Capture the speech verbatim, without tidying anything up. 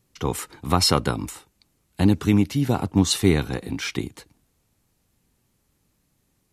Stoff Wasserdampf, eine primitive Atmosphäre entsteht.